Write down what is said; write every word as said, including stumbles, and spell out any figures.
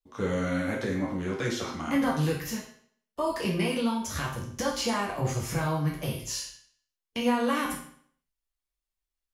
uh, het thema van Wereld AIDS-dag maken. En dat lukte. Ook in Nederland gaat het dat jaar over vrouwen met AIDS. Een jaar later